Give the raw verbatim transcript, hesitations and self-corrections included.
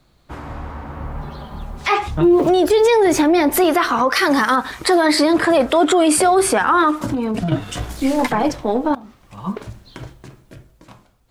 哎，你你去镜子前面自己再好好看看啊！这段时间可得多注意休息啊！哎呀，没有白头发啊！